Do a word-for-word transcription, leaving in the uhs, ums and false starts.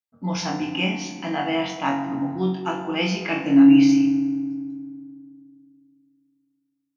moçambiquès en haver estat promogut al Col·legi Cardenalici.